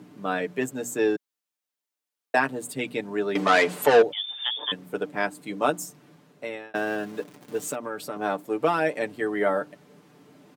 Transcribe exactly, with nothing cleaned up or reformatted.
my businesses. That has taken really my full for the past few months, and the summer somehow flew by, and here we are